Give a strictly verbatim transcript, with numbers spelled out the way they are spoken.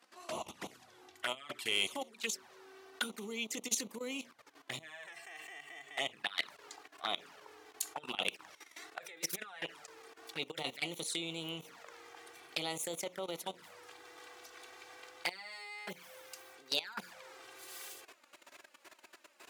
Oh, okay. Can't we just agree to disagree? Nein. Nein. Unmeinig. Okay, vi skal finde ud af, vi burde have vandforsyning et eller andet sted tæt på, jeg tror. Uh, ja.